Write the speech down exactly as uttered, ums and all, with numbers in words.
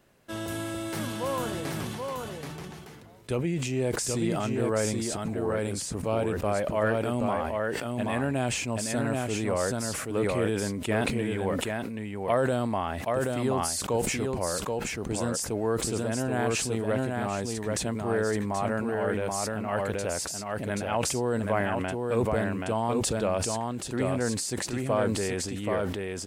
W G X C, W G X C underwriting, support underwriting is provided by Art Omai, an international an center international for the arts, center for the located arts, in Ghent, New York. Ghent, New York. Art Omai, Art the Field Sculpture Field Park, Sculpture presents the works presents of internationally works of recognized contemporary modern artists and architects, and architects in an outdoor environment, an outdoor open, environment, dawn to dusk, three hundred sixty-five days a year.